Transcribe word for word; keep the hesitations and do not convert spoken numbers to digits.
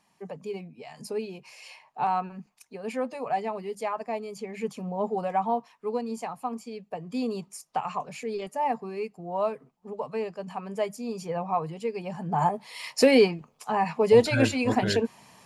本地的语言，所以，嗯，有的时候对我来讲，我觉得家的概念其实是挺模糊的。然后，如果你想放弃本地你打好的事业，再回国，如果为了跟他们再近一些的话，我觉得这个也很难。所以，哎，我觉得这个是一个很深。Okay, okay.